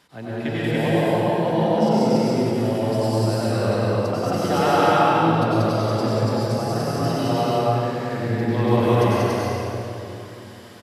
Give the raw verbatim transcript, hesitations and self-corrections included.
Eine Kippe zwanzig Jahre